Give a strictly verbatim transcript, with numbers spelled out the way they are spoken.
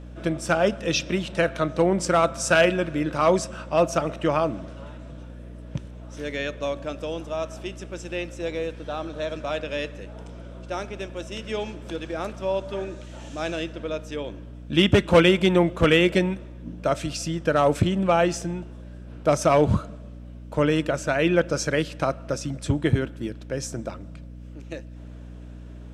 Zeit. Es spricht Herr Kantonsrat Seiler-Wildhaus als Sankt Johann. Sehr geehrter Kantonsratsvizepräsident, sehr geehrte Damen und Herren, beide Räte. Ich danke dem Präsidium für die Beantwortung meiner Interpellation. Liebe Kolleginnen und Kollegen, darf ich Sie darauf hinweisen, dass auch Kollege Seiler das Recht hat, dass ihm zugehört wird. Besten Dank.